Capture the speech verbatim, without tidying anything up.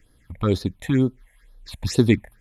opposed to two specific